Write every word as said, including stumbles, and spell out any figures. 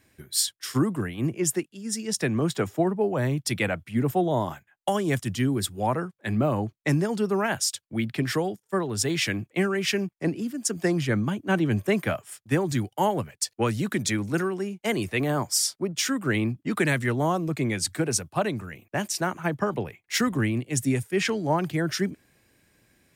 TruGreen is the easiest and most affordable way to get a beautiful lawn. All you have to do is water and mow, and they'll do the rest. Weed control, fertilization, aeration, and even some things you might not even think of. They'll do all of it, while you can do literally anything else. With TruGreen, you can have your lawn looking as good as a putting green. That's not hyperbole. TruGreen is the official lawn care treatment.